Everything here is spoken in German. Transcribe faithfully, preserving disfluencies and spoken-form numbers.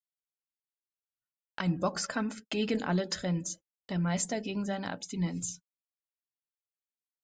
Ein Boxkampf gegen alle Trends, der Meister gegen seine Abstinenz.